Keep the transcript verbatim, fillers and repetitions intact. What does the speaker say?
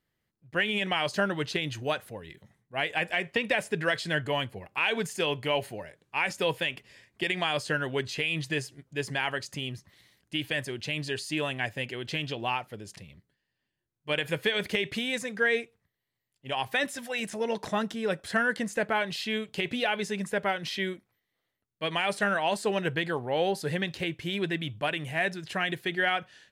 bringing in Miles Turner would change what for you, right? I, I think that's the direction they're going for. I would still go for it. I still think getting Miles Turner would change this this Mavericks team's defense. It would change their ceiling, I think. It would change a lot for this team. But if the fit with K P isn't great, you know, offensively, it's a little clunky. Like, Turner can step out and shoot. K P obviously can step out and shoot. But Miles Turner also wanted a bigger role. So him and K P, would they be butting heads with trying to figure out